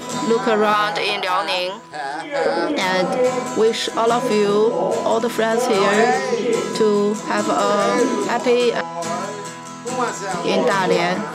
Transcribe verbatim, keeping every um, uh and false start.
look around in Liaoning, and wish all of you, all the friends here, to have a happy in Dalian.